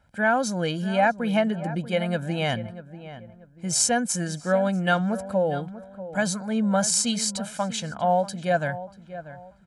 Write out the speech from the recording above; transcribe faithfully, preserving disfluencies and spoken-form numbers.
Drowsily, he apprehended the beginning of the end. His senses, growing numb with cold, presently must cease to function altogether.